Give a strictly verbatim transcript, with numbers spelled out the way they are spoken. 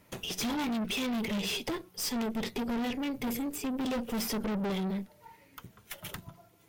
I giovani in piena crescita sono particolarmente sensibili a questo problema.